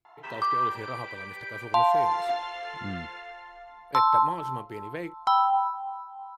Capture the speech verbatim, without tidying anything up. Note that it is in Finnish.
Veikkausta olisi rahapelaamistakaan Suomessa ei olisi. Mm. Että mahdollisimman pieni veikkaus.